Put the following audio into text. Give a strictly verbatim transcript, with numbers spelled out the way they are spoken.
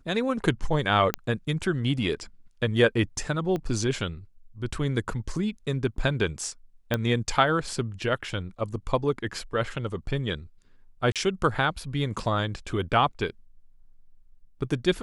Anyone could point out an intermediate and yet a tenable position between the complete independence and the entire subjection of the public expression of opinion, I should perhaps be inclined to adopt it. But the difficulty